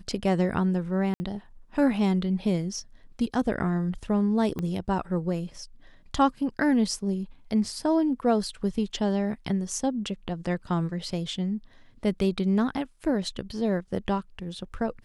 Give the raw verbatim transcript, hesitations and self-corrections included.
together on the veranda, her hand in his, the other arm thrown lightly about her waist, talking earnestly and so engrossed with each other and the subject of their conversation that they did not at first observe the doctor's approach.